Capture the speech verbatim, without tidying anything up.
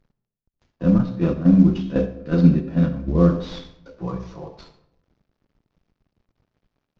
There must be a language that doesn't depend on words, the boy thought.